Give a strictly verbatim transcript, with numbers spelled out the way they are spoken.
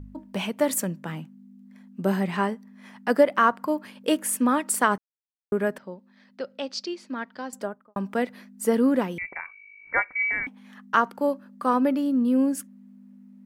बेहतर सुन पाएं। बहरहाल, अगर आपको एक स्मार्ट साथी की ज़रूरत हो तो H T Smartcast dot com पर ज़रूर आइएगा। आपको कॉमेडी, न्यूज़